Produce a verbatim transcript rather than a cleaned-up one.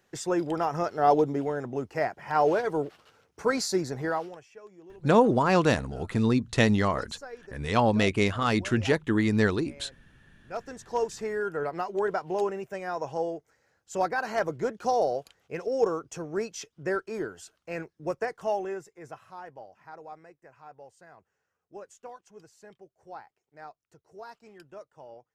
Obviously, we're not hunting or I wouldn't be wearing a blue cap. However, preseason here, I want to show you a little bit. No wild animal can leap ten yards, and they all make a high trajectory in their leaps. Nothing's close here. I'm not worried about blowing anything out of the hole. So I got to have a good call in order to reach their ears. And what that call is, is a high ball. How do I make that high ball sound? Well, it starts with a simple quack. Now, to quack in your duck call,